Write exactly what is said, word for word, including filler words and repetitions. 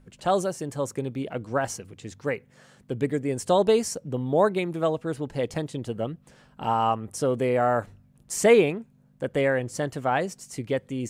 which tells us Intel's going to be aggressive, which is great. The bigger the install base, the more game developers will pay attention to them. Um, so they are saying that they are incentivized to get these